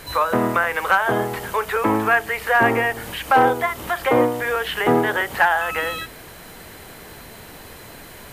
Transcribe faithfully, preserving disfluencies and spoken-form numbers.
Folgt meinem Rat und tut, was ich sage. Spart etwas Geld für schlechtere Tage.